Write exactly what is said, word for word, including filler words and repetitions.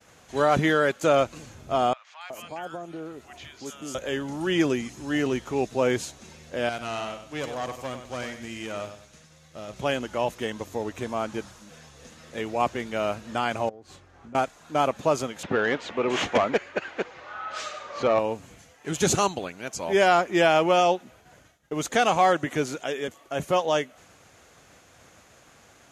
We're out here at uh, uh, Five Under, which is a really, really cool place, and uh, we had a lot of fun playing the uh, uh, playing the golf game before we came on. Did a whopping uh, nine holes. Not not a pleasant experience, but it was fun. So it was just humbling. That's all. Yeah, yeah. Well, it was kind of hard because I it, I felt like